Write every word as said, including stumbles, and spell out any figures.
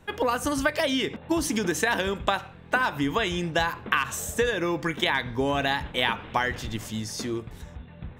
Vai pular, senão você vai cair. Conseguiu descer a rampa, tá vivo ainda, acelerou, porque agora é a parte difícil.